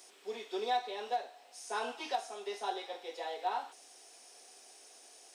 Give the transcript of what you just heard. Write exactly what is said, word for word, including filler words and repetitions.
पूरी दुनिया के अंदर शांति का संदेशा लेकर के जाएगा।